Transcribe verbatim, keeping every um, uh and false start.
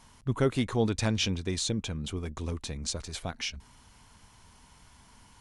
Bukoki called attention to these symptoms with a gloating satisfaction.